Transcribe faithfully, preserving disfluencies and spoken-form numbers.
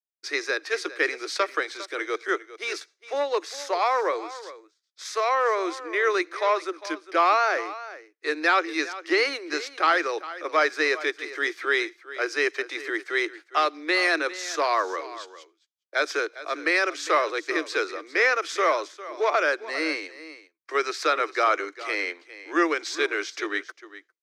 He's anticipating the sufferings he's going to go through. He's full of sorrows. Sorrows nearly cause him to die. And now he has gained this title of Isaiah fifty-three three. Isaiah fifty-three three, a man of sorrows. That's a, a man of sorrows, like the hymn says, a man of sorrows. What a name for the Son of God who came, ruined sinners to reclaim.